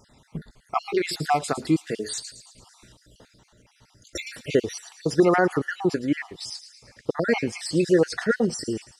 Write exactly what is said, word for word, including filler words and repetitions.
I'll give you some facts on toothpaste. Toothpaste has been around for millions of years. The Mayans used it as currency